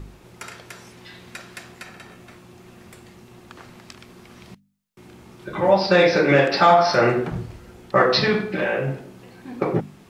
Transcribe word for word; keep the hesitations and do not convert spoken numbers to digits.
The coral snakes that emit toxin are tube-fed.